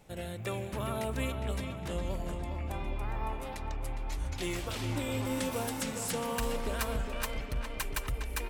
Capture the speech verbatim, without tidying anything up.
But I don't worry, no, no. Live and believe what is so done.